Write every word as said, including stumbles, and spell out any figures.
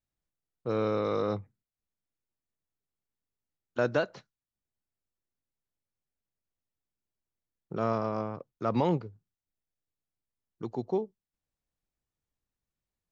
Euh, la date, la, la mangue, le coco,